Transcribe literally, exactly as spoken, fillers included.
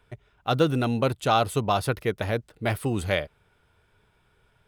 عدد نمبر چار سو باسٹھ کے تحت محفوظ ہے۔